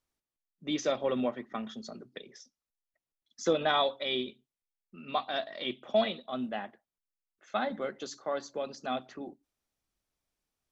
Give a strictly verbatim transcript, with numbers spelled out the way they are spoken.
these are holomorphic functions on the base. So now a, a point on that fiber just corresponds now to